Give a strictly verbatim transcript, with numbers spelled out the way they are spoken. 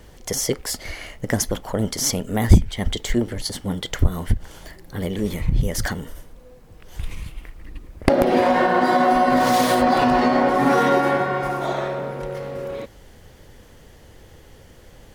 to six. The Gospel according to Saint Matthew, chapter two, verses one to twelve. Alleluia, he has come.